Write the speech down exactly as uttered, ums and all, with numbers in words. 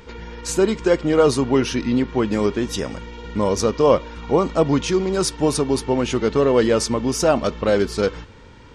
Старик так ни разу больше и не поднял этой темы. Но зато он обучил меня способу, с помощью которого я смогу сам отправиться